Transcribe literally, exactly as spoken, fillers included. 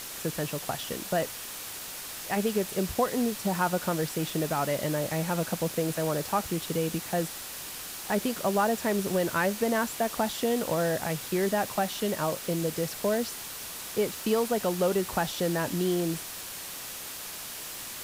existential question. But I think it's important to have a conversation about it. And I, I have a couple things I want to talk through today, because I think a lot of times when I've been asked that question, or I hear that question out in the discourse, it feels like a loaded question that means